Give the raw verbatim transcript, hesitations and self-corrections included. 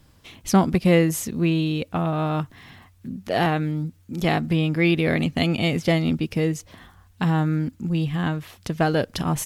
It's not because we are, um, yeah, being greedy or anything. It's genuinely because um, we have developed our